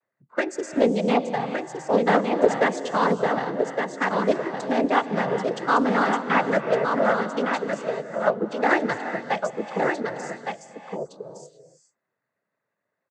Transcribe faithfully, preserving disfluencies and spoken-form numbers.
Princess Mignonetta, Princess Luna, and the best child, and the best child, turned out nose which harmonized admirably, harmonized intimacy, which very much reflects the characteristics of the cultures.